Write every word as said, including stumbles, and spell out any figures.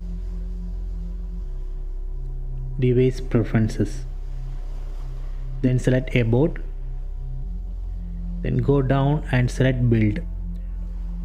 device preferences, then select about, then go down and select build.